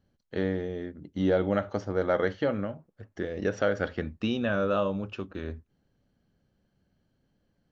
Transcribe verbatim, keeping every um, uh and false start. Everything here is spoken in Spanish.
eh, y algunas cosas de la región, ¿no? Este, ya sabes, Argentina ha dado mucho que,